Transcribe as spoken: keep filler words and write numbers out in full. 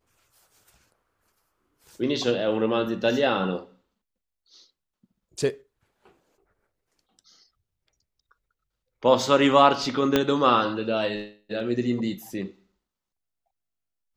Quindi so- è un romanzo italiano. Sì. Posso arrivarci con delle domande, dai, dammi degli indizi.